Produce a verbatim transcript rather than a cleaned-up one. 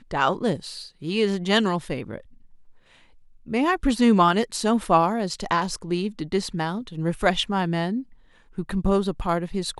Doubtless, he is a general favorite. May I presume on it so far as to ask leave to dismount and refresh my men, who compose a part of his